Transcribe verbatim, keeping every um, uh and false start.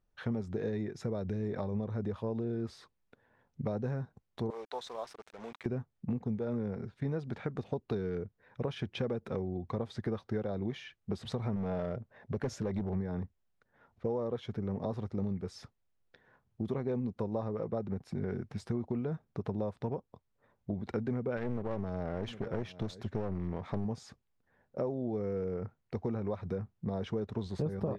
خمس دقايق سبع دقايق على نار هادية خالص. بعدها تر- تعصر عصرة ليمون كده. ممكن بقى في ناس بتحب تحط رشة شبت أو كرفس كده اختياري على الوش، بس بصراحة ما بكسل أجيبهم يعني. فهو رشة الليمون، عصرة ليمون بس. وتروح جاي مطلعها بقى بعد ما تس- تستوي كلها، تطلعها في طبق. وبتقدمها بقى اما بقى مع عيش عيش توست كده محمص، او آه، تاكلها لوحدها مع شوية رز يا اسطى، صيادية.